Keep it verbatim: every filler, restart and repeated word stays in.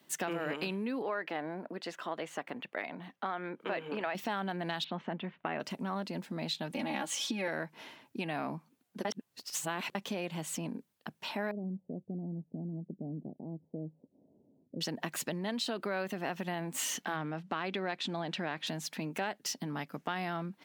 discover mm-hmm. a new organ, which is called a second brain. Um, but, mm-hmm. you know, I found on the National Center for Biotechnology Information of the N I S here, you know, the decade has seen a paradigm shift in our understanding of the brain axis. There's an exponential growth of evidence um, of bidirectional interactions between gut and microbiome.